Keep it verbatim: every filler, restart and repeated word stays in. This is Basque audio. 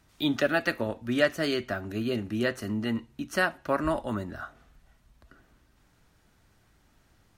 Interneteko bilatzaileetan gehien bilatzen den hitza porno omen da.